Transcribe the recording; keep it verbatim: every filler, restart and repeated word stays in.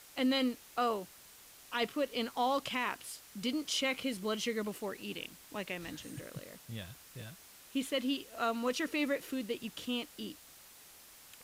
And then, oh, I put in all caps, didn't check his blood sugar before eating, like I mentioned earlier. Yeah, yeah. He said, he, um, what's your favorite food that you can't eat?